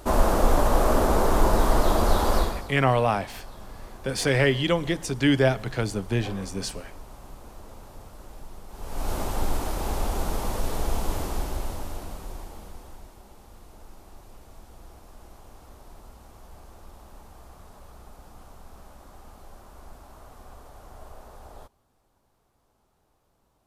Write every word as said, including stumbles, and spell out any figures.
in our life that say, hey, you don't get to do that because the vision is this way.